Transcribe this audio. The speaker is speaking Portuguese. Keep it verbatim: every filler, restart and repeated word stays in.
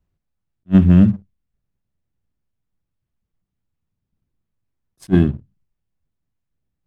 Uhum. Sei.